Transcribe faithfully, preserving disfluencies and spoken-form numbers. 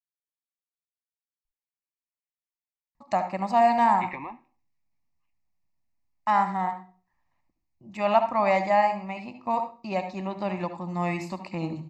que no sabe nada. ¿Jícama? Ajá. Yo la probé allá en México y aquí los dorilocos no he visto que,